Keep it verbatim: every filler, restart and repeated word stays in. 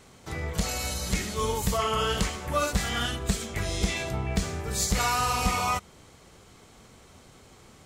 We will find what's meant to be the star.